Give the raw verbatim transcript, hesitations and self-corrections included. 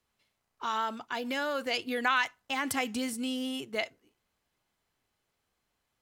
Um, I know that you're not anti-Disney, that